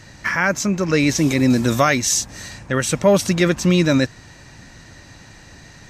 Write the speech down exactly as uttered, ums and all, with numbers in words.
Had some delays in getting the device. They were supposed to give it to me, then they